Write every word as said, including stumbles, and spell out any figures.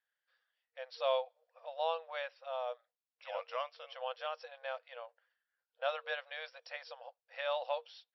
And so, along with um, Juwan Johnson, Juwan Johnson, and now you know another bit of news that Taysom Hill hopes